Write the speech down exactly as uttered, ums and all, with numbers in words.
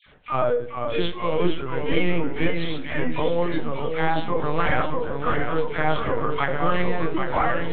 Uh, uh, repeating bits and boards of the past over last over last over my brain and my